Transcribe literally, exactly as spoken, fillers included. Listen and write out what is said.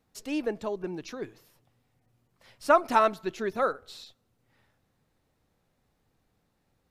Stephen told them the truth. Sometimes the truth hurts.